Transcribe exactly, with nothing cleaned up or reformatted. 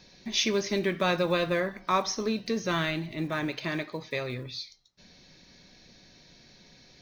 She was hindered by the weather, obsolete design, and by mechanical failures.